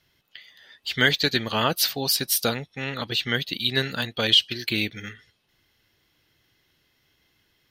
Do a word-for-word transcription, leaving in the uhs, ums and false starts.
Ich möchte dem Ratsvorsitz danken, aber ich möchte Ihnen ein Beispiel geben.